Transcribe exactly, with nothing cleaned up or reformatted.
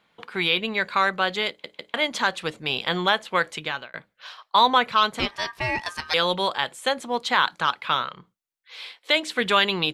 creating your card budget, get in touch with me and let's work together. All my content is available at sensible chat dot com. Thanks for joining me